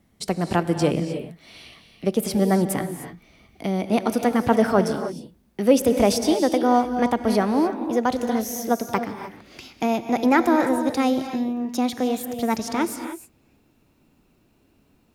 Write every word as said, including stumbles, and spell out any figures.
się tak naprawdę dzieje. W jakiej jesteśmy dynamice. Nie? O co tak naprawdę chodzi. Wyjść z tej treści do tego metapoziomu i zobaczyć to trochę z lotu ptaka. No i na to zazwyczaj mm, ciężko jest przeznaczyć czas.